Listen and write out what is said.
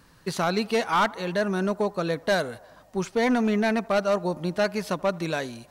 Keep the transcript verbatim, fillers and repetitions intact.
इस हाल के आठ एल्डरमैनों को कलेक्टर पुष्पेंद्र मीणा ने पद और गोपनीयता की शपथ दिलाई।